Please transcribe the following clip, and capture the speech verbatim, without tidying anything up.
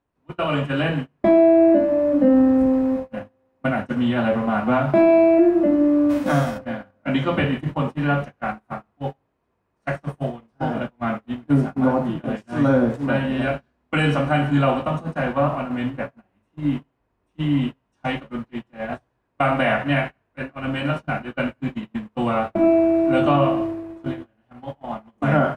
ถ้าเราจะเล่นมันอาจจะมีอะไรประมาณว่าอันนี้ก็เป็นอิทธิพลที่ได้รับจากการฟังพวกแซกโซโฟนอะไรประมาณนี้คือสามารถดีอะไรได้ได้ประเด็นสำคัญคือเราก็ต้องเข้าใจว่าออร์นาเมนต์แบบไหนที่ที่ใช้กับดนตรีแจ๊สบางแบบเนี่ยเป็นออร์นาเมนต์ลักษณะเดียวกันคือดีดหนึ่งตัวแล้วก็เรียกอะไรแฮมเมอร์ออนลงไป